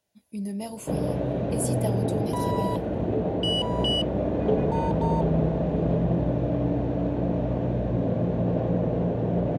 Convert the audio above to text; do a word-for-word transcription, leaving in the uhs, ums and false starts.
Une mère au foyer hésite à retourner travailler.